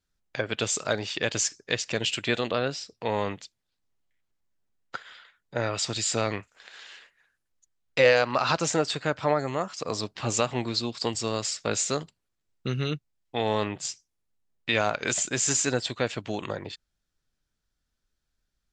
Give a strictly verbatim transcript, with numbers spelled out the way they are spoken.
Er wird das eigentlich, er hat das echt gerne studiert und alles. Und äh, was wollte ich sagen? Er ma- hat das in der Türkei ein paar Mal gemacht, also ein paar Sachen gesucht und sowas, weißt du? Mhm. Und ja, es, es ist in der Türkei verboten, meine ich.